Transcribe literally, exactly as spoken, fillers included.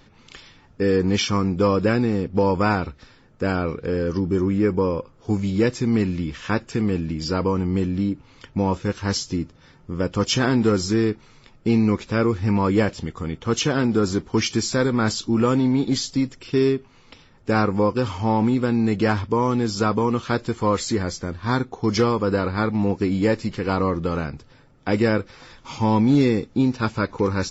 نشان دادن باور در روبرویی با هویت ملی، خط ملی، زبان ملی موافق هستید و تا چه اندازه این نکته رو حمایت میکنید، تا چه اندازه پشت سر مسئولانی می ایستید که در واقع حامی و نگهبان زبان و خط فارسی هستند، هر کجا و در هر موقعیتی که قرار دارند. اگر حامی این تفکر هست